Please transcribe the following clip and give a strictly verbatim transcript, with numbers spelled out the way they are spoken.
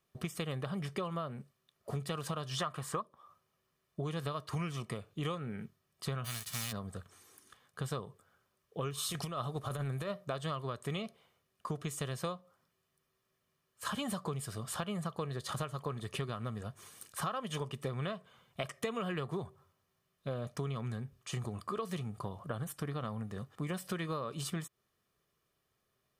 오피스텔인데 한 육 개월만 공짜로 살아주지 않겠어? 오히려 내가 돈을 줄게. 이런 제안을 하는 장면이 나옵니다. 그래서 얼씨구나 하고 받았는데 나중에 알고 봤더니 그 오피스텔에서 살인사건이 있어서, 살인사건이죠, 자살사건이죠, 기억이 안 납니다. 사람이 죽었기 때문에 액땜을 하려고 에, 돈이 없는 주인공을 끌어들인 거라는 스토리가 나오는데요. 뭐 이런 스토리가 이십일